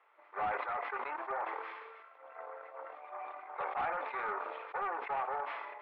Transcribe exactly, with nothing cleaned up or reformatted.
Dries out to meet water. The pilot gives full throttle